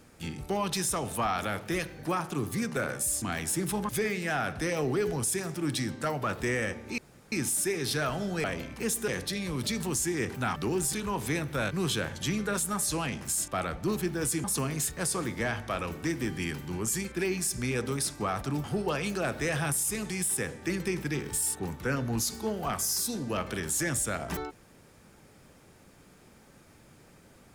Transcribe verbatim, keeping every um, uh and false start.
Pode salvar até quatro vidas. Mais informações, venha até o Hemocentro de Taubaté e, e seja um herói. Está pertinho de você, na doze e noventa, no Jardim das Nações. Para dúvidas e informações, é só ligar para o D D D doze, três seis dois quatro, Rua Inglaterra cento e setenta e três. Contamos com a sua presença.